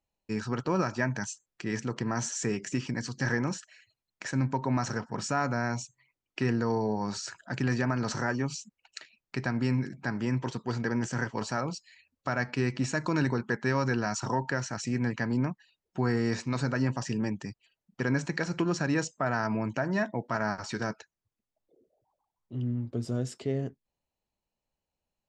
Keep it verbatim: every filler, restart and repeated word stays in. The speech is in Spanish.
eh, sobre todo las llantas, que es lo que más se exige en esos terrenos, que sean un poco más reforzadas, que los, aquí les llaman los rayos, que también, también por supuesto deben de ser reforzados, para que quizá con el golpeteo de las rocas así en el camino, pues no se dañen fácilmente. Pero en este caso, ¿tú los harías para montaña o para ciudad? Mm, pues sabes que